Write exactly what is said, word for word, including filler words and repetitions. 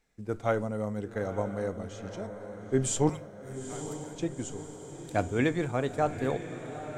Bir de Tayvan'a ve Amerika'ya abanmaya başlayacak. Ve bir sorun. Gerçek bir sorun. Ya böyle bir harekat yok.